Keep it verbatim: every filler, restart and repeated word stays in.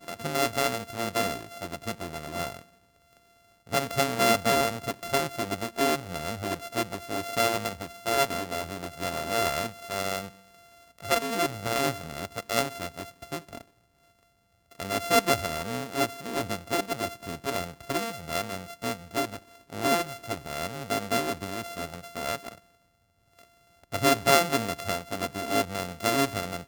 He abandoned the council at the ordinary daytime and